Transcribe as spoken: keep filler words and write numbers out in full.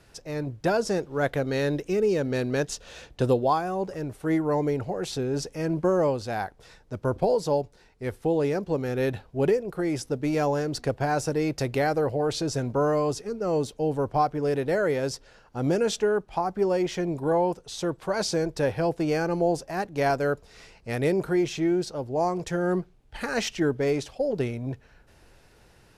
and doesn't recommend any amendments to the Wild and Free-Roaming Horses and Burros Act. The proposal, if fully implemented, would increase the B L M's capacity to gather horses and burros in those overpopulated areas, administer population growth suppressant to healthy animals at gather, and increase use of long-term pasture-based holding